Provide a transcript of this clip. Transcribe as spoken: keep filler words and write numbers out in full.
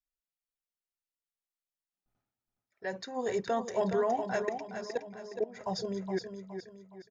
La tour est peinte en blanc avec une seule rouge en son milieu.